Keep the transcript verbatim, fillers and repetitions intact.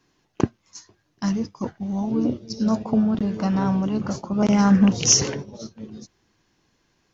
ariko uwo we no kumurega namurega kuba yantutse